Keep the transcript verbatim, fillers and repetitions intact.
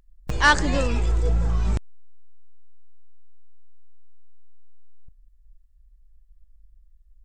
آخذون.